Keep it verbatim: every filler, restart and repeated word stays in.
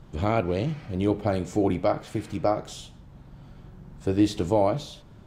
hardware and you're paying forty bucks, fifty bucks for this device,